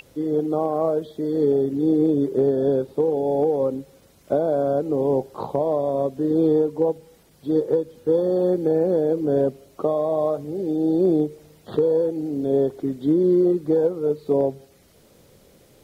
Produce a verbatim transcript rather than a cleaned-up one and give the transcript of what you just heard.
ناشيني إثون أنك خابيقب جئت فيني مبقاهي خنك جيقر صب